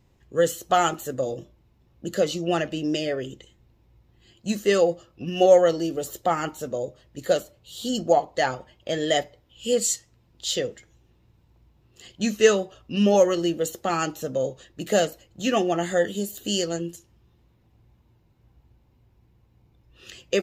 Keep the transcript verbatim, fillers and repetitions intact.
responsible because you want to be married. You feel morally responsible because he walked out and left his children. You feel morally responsible because you don't want to hurt his feelings. If